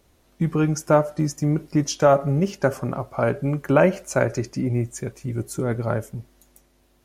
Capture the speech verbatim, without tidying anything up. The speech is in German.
Übrigens darf dies die Mitgliedstaaten nicht davon abhalten, gleichzeitig die Initiative zu ergreifen.